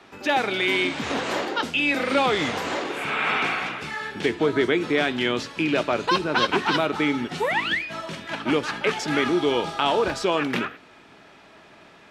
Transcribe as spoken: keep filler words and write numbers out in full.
Charlie y Roy. Después de veinte años y la partida de Ricky Martin, los ex Menudo ahora son